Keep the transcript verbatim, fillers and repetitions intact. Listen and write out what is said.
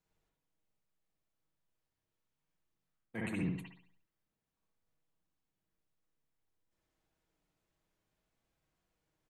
اكيد.